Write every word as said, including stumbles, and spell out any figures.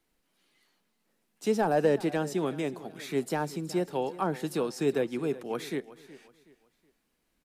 接下来的这张新闻面孔是嘉兴街头二十九岁的一位博士。